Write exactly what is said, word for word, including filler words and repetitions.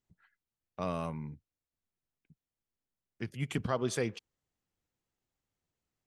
Um, if you could probably say